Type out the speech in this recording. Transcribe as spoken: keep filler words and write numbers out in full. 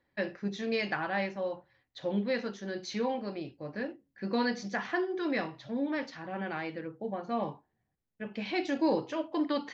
그 중에 나라에서 정부에서 주는 지원금이 있거든. 그거는 진짜 한두 명 정말 잘하는 아이들을 뽑아서 이렇게 해주고 조금 또